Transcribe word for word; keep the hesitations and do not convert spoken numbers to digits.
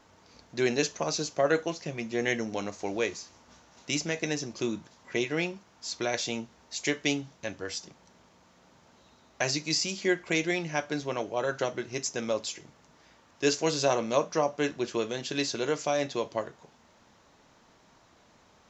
During this process, particles can be generated in one of four ways. These mechanisms include cratering, splashing, stripping, and bursting. As you can see here, cratering happens when a water droplet hits the melt stream. This forces out a melt droplet which will eventually solidify into a particle.